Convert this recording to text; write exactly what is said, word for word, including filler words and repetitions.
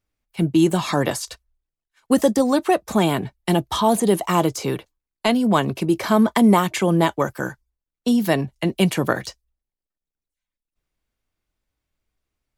can be the hardest. With a deliberate plan and a positive attitude, anyone can become a natural networker, even an introvert.